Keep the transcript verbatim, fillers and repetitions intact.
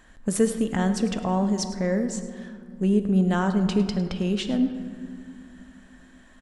Was this the answer to all his prayers? Lead me not into temptation?